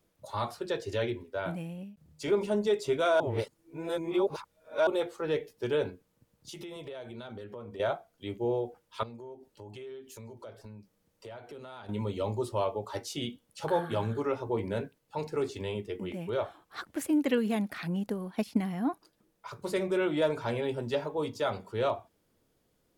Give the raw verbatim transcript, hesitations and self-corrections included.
과학 소재 제작입니다. 네. 지금 현재 제가 있는 요 학원의 프로젝트들은 시드니 대학이나 멜번 대학, 그리고 한국, 독일, 중국 같은 대학교나 아니면 연구소하고 같이 협업 아. 연구를 하고 있는 형태로 진행이 되고 네. 있고요. 학부생들을 위한 강의도 하시나요? 학부생들을 위한 강의는 현재 하고 있지 않고요.